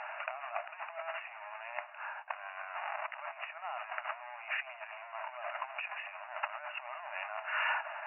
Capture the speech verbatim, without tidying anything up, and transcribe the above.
tradizionale per noi figli dell'Immacolata Concezione attraverso la novena